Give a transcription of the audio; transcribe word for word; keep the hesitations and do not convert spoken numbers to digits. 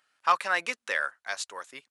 How can I get there? Asked Dorothy.